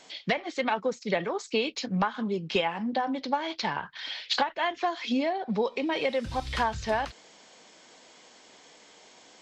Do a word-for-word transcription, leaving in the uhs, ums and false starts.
Wenn es im August wieder losgeht, machen wir gern damit weiter. Schreibt einfach hier, wo immer ihr den Podcast hört,